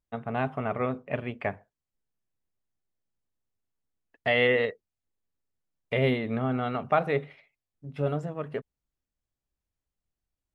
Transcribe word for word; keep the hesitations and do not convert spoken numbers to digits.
La empanada con arroz es rica. Eh, ey, no, no, no, parce, yo no sé por qué.